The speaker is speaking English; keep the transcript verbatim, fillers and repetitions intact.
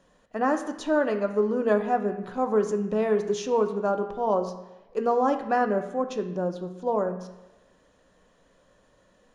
And as the turning of the lunar heaven covers and bears the shores without a pause, in the like manner fortune does with Florence.